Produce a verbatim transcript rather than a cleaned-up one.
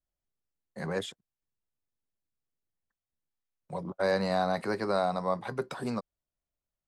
يا باشا. والله يعني انا كده كده انا بحب الطحينه.